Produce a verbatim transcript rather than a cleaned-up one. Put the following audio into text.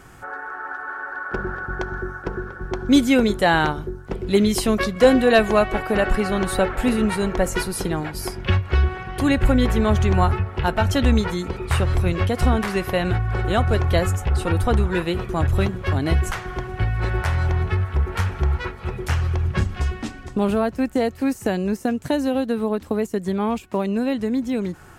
Midi au mitard, l'émission qui donne de la voix pour que la prison ne soit plus une zone passée sous silence. Tous les premiers dimanches du mois, à partir de midi, sur Prune quatre-vingt-douze F M et en podcast sur le w w w point prune point net. Bonjour à toutes et à tous, nous sommes très heureux de vous retrouver ce dimanche pour une nouvelle de Midi au Mitard.